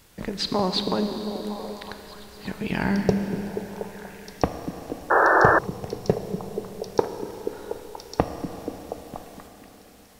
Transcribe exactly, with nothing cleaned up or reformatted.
Second smallest one. Here we are.